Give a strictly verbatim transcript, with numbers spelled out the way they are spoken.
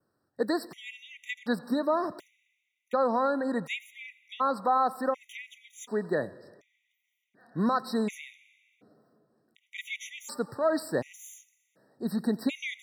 At this point, just give up. Go home, eat a Mars bar, sit on Squid Games. Much easier. If you trust the process, if you continue